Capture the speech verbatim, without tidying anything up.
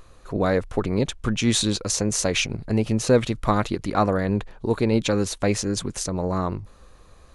way of putting it, produces a sensation, and the Conservative Party at the other end look in each other's faces with some alarm.